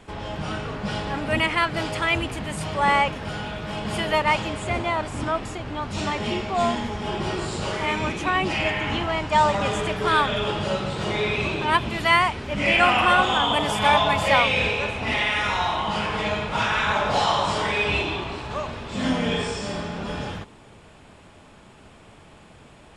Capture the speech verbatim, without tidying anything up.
I'm going to have them tie me to this flag so that I can send out a smoke signal to my people. And we're trying to get the U N delegates to come. After that, if they don't come, I'm going to starve myself.